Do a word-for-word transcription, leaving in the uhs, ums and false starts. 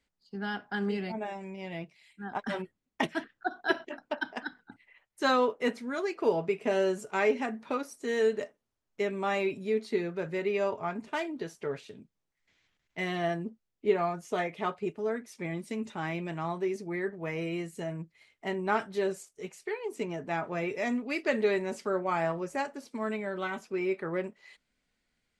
She's not unmuting. Not unmuting. No. Um, so it's really cool because I had posted in my YouTube a video on time distortion. And, you know, it's like how people are experiencing time in all these weird ways and and not just experiencing it that way. And we've been doing this for a while. Was that this morning or last week or when?